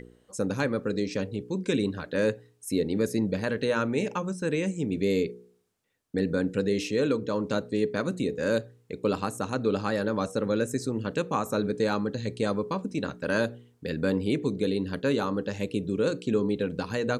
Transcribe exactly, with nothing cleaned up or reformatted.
සඳහා එම ප්‍රදේශයන්හි පුද්ගලයන් හට සිය නිවසින් බැහැරට යාමේ අවසරය හිමි වේ. මෙල්බර්න් ප්‍රදේශයේ ලොක්ඩවුන් තත්ත්වයේ පැවතියද එකොළහ සහ දොළහ යන වසරවල සිසුන් හට පාසල් වෙත යාමට හැකියාව පවතින අතර මෙල්බර්න්හි පුද්ගලයන් හට යාමට හැකි දුර කිලෝමීටර් දහය